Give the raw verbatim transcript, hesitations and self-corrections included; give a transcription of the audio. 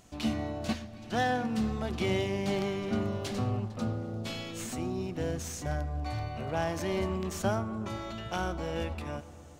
them again. See the sun rising some other cut.